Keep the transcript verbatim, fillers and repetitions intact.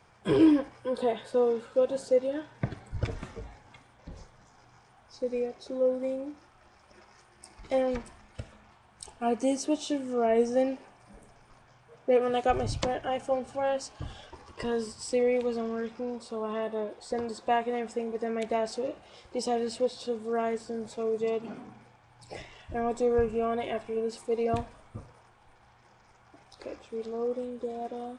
Okay, so go to Cydia. Cydia's loading. And I did switch to Verizon right when I got my Sprint iPhone four S because Siri wasn't working, so I had to send this back and everything, but then my dad decided to switch to Verizon, so we did. And I'll do a review on it after this video. Let's get reloading data.